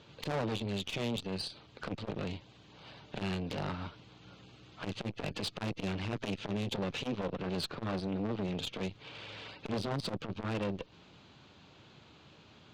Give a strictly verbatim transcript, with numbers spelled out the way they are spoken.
television has changed this completely, and uh, I think that despite the unhappy financial upheaval that it has caused in the movie industry, it has also provided